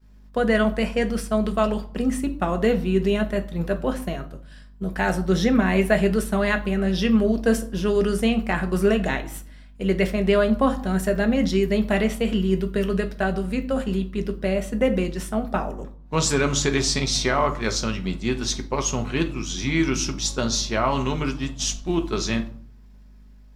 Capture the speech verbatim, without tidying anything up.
poderão ter redução do valor principal devido em até trinta por cento. No caso dos demais, a redução é apenas de multas, juros e encargos legais. Ele defendeu a importância da medida em parecer lido pelo deputado Vitor Lippe, do P S D B de São Paulo. Consideramos ser essencial a criação de medidas que possam reduzir o substancial número de disputas entre